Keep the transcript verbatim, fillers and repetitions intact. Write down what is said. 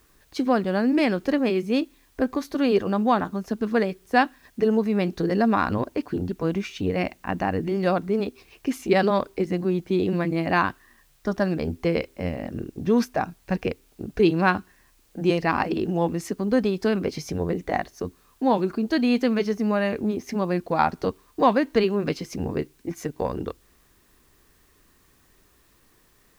Ci vogliono almeno tre mesi per costruire una buona consapevolezza del movimento della mano e quindi poi riuscire a dare degli ordini che siano eseguiti in maniera totalmente eh, giusta, perché prima dirai muove il secondo dito e invece si muove il terzo, muove il quinto dito e invece si muove, si muove il quarto, muove il primo e invece si muove il secondo.